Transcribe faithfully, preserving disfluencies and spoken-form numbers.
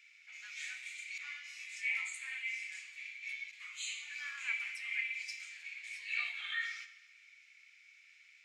즐거운